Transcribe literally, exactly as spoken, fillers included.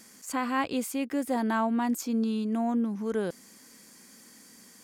साहा एसे गोजानाव मानसिनि न' नुहुरो।